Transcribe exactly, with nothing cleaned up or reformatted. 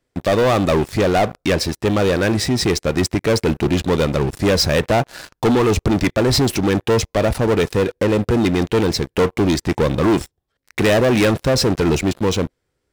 a Andalucía Lab y al Sistema de Análisis y Estadísticas del Turismo de Andalucía, SAETA, como los principales instrumentos para favorecer el emprendimiento en el sector turístico andaluz. Crear alianzas entre los mismos